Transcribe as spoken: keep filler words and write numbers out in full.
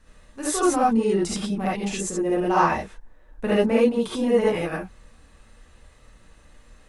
This was not needed to keep my interest in them alive, but it made me keener than ever.